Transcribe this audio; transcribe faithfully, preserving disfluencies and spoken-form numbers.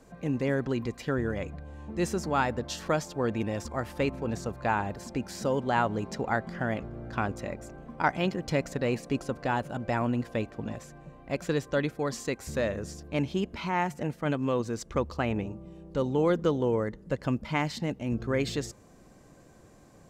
invariably deteriorate. This is why the trustworthiness or faithfulness of God speaks so loudly to our current context. Our anchor text today speaks of God's abounding faithfulness. Exodus thirty-four six says, "And he passed in front of Moses, proclaiming, 'The Lord, the Lord, the compassionate and gracious,